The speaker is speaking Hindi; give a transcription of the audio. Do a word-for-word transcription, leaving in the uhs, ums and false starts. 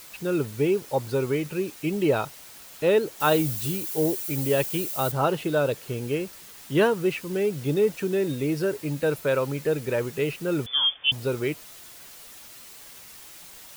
National wave observatory India L I ji O India की आधारशिला रखेंगे। यह विश्व में गिने चुने लेजर इंटरफेरोमीटर ग्रेविटेशनल ऑब्जर्वेट